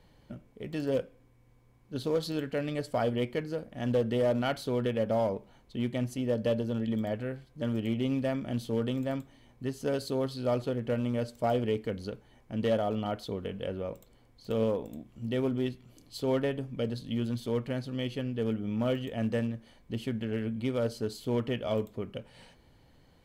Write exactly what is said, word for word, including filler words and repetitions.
It is a the source is returning as five records, and uh, they are not sorted at all. So you can see that that doesn't really matter. Then we're reading them and sorting them. This uh, source is also returning as five records, and they are all not sorted as well. So they will be sorted by this using sort transformation. They will be merged, and then they should give us a sorted output.